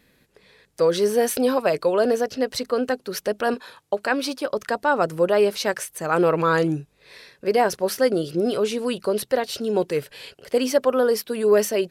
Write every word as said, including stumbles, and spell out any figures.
To, že ze sněhové koule nezačne při kontaktu s teplem okamžitě odkapávat voda, je však zcela normální. Videa z posledních dní oživují konspirační motiv, který se podle listu U S A